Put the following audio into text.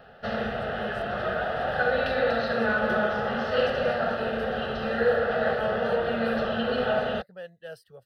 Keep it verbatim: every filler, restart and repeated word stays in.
Recommend us to a